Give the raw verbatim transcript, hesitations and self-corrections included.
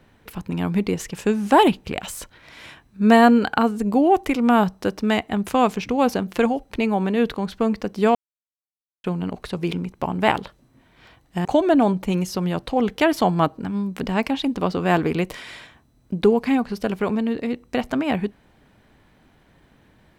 uppfattningar om hur det ska förverkligas. Men att gå till mötet med en förförståelse, en förhoppning om en utgångspunkt att jag personen också vill mitt barn väl. Kommer någonting som jag tolkar som att det här kanske inte var så välvilligt, då kan jag också ställa frågan, men nu, berätta mer. Hur